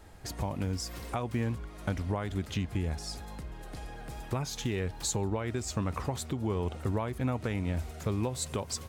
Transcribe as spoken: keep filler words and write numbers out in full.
its partners Albion and Ride with G P S. Last year saw riders from across the world arrive in Albania for Lost Dots